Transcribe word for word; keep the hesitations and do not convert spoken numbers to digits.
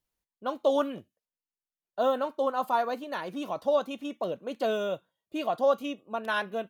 น้องตุลเออน้องตูนเอาไฟล์ไว้ที่ไหนพี่ขอโทษที่พี่เปิดไม่เจอพี่ขอโทษที่มันนานเกิน